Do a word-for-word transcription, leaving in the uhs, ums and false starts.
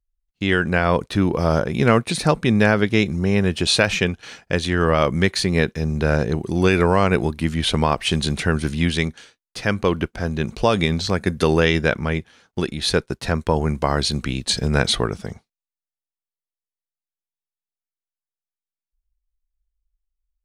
here now to, uh, you know, just help you navigate and manage a session as you're uh, mixing it. And uh, it, later on, it will give you some options in terms of using tempo-dependent plugins, like a delay that might let you set the tempo in bars and beats and that sort of thing.